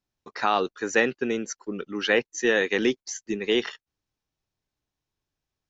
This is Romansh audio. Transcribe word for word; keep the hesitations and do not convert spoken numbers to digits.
local presentan ins cun luschezia relicts d'in reh.